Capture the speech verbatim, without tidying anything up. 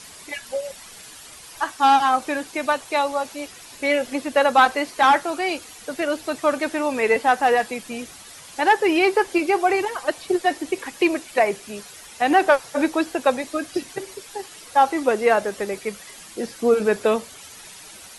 फिर वो, हाँ फिर उसके बाद क्या हुआ कि फिर किसी तरह बातें स्टार्ट हो गई, तो फिर उसको छोड़ के फिर वो मेरे साथ आ जाती थी। है ना, तो ये सब चीजें बड़ी ना अच्छी लगती थी, खट्टी मिट्टी टाइप की। है ना, कभी कुछ तो कभी कुछ काफी मजे आते थे लेकिन स्कूल में तो।